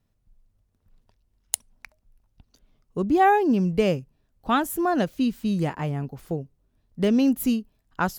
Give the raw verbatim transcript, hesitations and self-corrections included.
Obiara nyim dɛ Kwansima na Fifi yɛ ayankofo. Dɛm nti,